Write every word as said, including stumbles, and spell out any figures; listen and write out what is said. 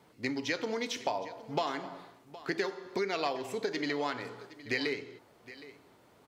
din bugetul municipal bani câte până la o sută de milioane de lei